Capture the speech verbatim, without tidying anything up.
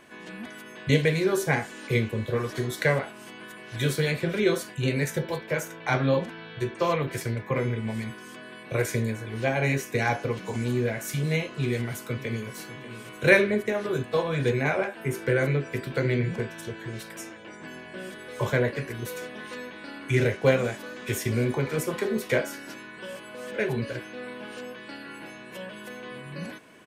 Bienvenidos a Encontró lo que buscaba. Yo soy Ángel Ríos y en este podcast hablo de todo lo que se me ocurre en el momento. Reseñas de lugares, teatro, comida, cine y demás contenidos. Realmente hablo de todo y de nada, esperando que tú también encuentres lo que buscas. Ojalá que te guste. Y recuerda que si no encuentras lo que buscas, pregunta.